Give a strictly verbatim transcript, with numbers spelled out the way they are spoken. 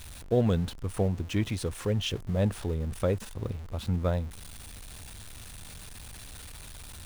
Ormond performed the duties of friendship manfully and faithfully, but in vain.